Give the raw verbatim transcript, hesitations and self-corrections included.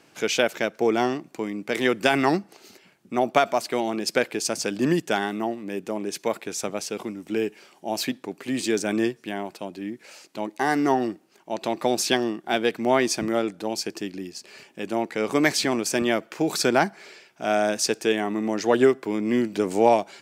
recherche pollen pour une période d'un an, non pas parce qu'on espère que ça se limite à un an, mais dans l'espoir que ça va se renouveler ensuite pour plusieurs années, bien entendu. Donc, un an en tant qu'ancien avec moi et Samuel dans cette église. Et donc, remercions le Seigneur pour cela. Euh, c'était un moment joyeux pour nous de voir